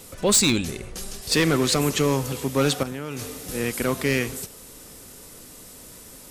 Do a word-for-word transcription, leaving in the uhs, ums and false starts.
posible. Sí, me gusta mucho el fútbol español. Eh, creo que